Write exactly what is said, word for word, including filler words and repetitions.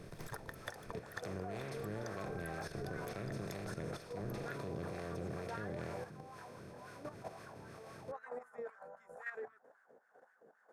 Podem dizer o que quiserem,